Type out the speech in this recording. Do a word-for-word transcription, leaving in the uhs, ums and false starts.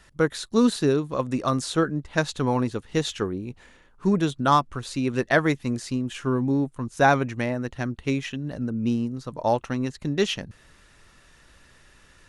But exclusive of the uncertain testimonies of history, who does not perceive that everything seems to remove from savage man the temptation and the means of altering his condition?